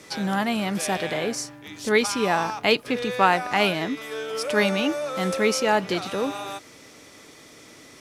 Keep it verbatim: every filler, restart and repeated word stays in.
to nine a m Saturdays, three C R eight fifty-five a m, streaming and three C R digital.